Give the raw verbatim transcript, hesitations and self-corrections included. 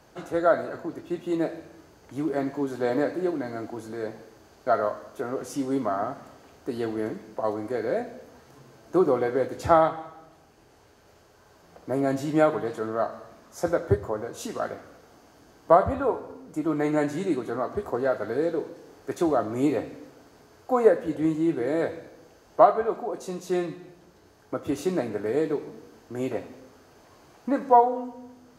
Tegani, a good P P net, U N Kuzlane, the young and Kuzle, Garo, General Siwima, the Yewin, Bowing Gede, Dodo Lebe, the Cha Nanganjimia, with the General, said the pickle that she bade. Babilo, Dido Nanganji, go General Picoya, the Ledo, the Chua Mide. Go yet between ye bear. Babilo go a chin chin, my pishin and the Ledo, Mide. Nippo.